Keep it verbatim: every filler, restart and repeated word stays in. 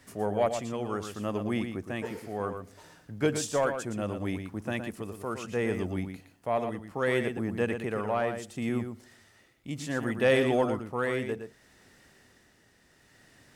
for watching over us for another week. We thank you for a good start to another week. We thank you for the first day of the week. Father, we pray that we would dedicate our lives to you each and every day. Lord, we pray that